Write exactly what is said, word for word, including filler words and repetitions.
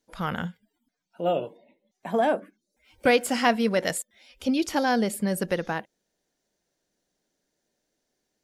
Parna. Hello. Hello. Great to have you with us. Can you tell our listeners a bit about